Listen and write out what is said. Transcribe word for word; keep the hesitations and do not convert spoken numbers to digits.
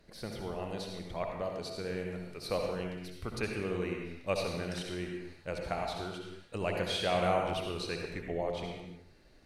Since we're on this and we talked about this today and the suffering, particularly us in ministry as pastors, I'd like a shout out just for the sake of people watching.